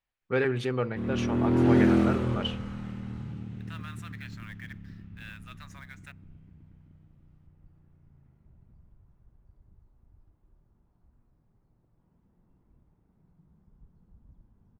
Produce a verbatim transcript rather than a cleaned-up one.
Verebileceğim örnekler şu an aklıma gelenler bunlar. E, tamam ben sana birkaç örnek vereyim. E, zaten sana göster...